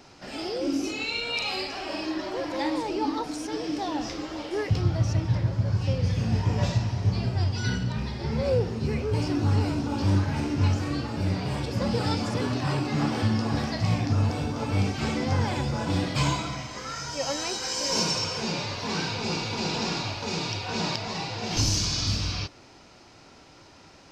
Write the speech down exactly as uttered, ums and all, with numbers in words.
You're off center. You're in the center of the face. No, you're in the center. Just like you're off center. You're on my screen.